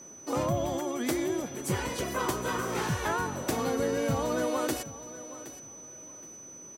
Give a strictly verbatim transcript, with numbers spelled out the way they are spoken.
hold you, touch you from the right. I wanna be the only one.